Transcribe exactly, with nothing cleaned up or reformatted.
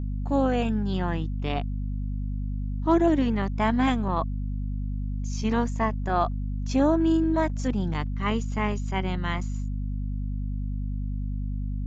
公園において、ホロルの卵、白里町民祭りが開催されます。